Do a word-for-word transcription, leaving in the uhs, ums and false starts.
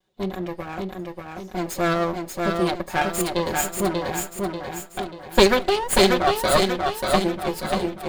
and undergrad and undergrad and so and so looking at the past is favorite things favorite things favorite things